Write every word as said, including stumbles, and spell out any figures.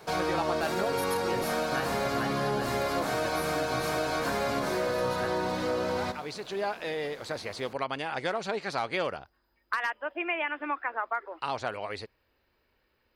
¿Habéis hecho ya, eh, o sea, si ha sido por la mañana, ¿a qué hora os habéis casado? ¿A qué hora? A las doce y media nos hemos casado, Paco. Ah, o sea, luego habéis hecho...